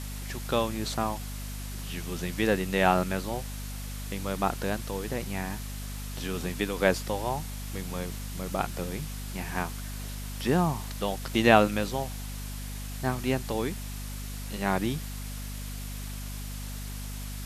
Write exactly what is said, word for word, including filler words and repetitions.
Chúc câu như sau. Je vous invite à dîner à la maison. Mình mời bạn tới ăn tối tại nhà. Je vous invite au restaurant. Mình mời mời bạn tới nhà hàng. Bien, donc dîner à la maison. Nào đi ăn tối ở nhà đi.